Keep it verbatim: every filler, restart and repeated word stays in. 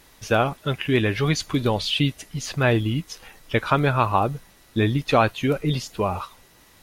Al-Azhar incluait la jurisprudence chiite ismaélite, la grammaire arabe, la littérature et l'histoire.